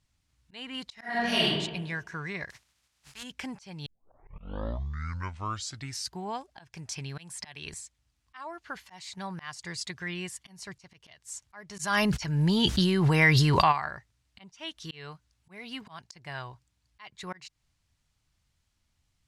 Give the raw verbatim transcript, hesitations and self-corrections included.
Maybe turn a page in your career. Be continued. University School of Continuing Studies. Our professional master's degrees and certificates are designed to meet you where you are and take you where you want to go. At George